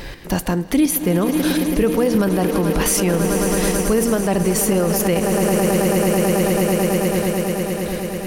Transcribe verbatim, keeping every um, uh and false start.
Estás tan triste, ¿no? Pero puedes mandar compasión, puedes mandar deseos de...